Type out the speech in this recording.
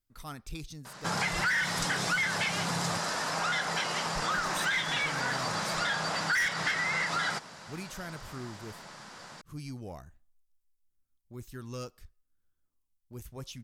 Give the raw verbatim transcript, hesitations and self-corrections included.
connotations that what are you trying to prove with who you are, with your look, with what you